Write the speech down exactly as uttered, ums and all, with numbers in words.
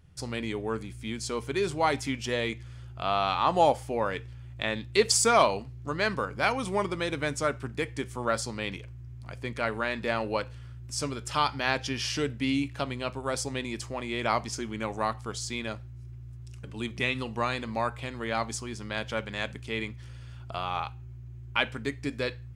WrestleMania-worthy feud. So if it is Y two J, uh, I'm all for it. And if so, remember, that was one of the main events I predicted for WrestleMania. I think I ran down what some of the top matches should be coming up at WrestleMania twenty-eight. Obviously, we know Rock versus Cena. I believe Daniel Bryan and Mark Henry obviously is a match I've been advocating. Uh, I predicted that